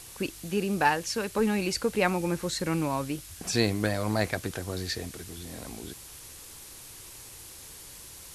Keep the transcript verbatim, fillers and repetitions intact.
qui di rimbalzo, e poi noi li scopriamo come fossero nuovi. Sì, beh, ormai capita quasi sempre così nella musica.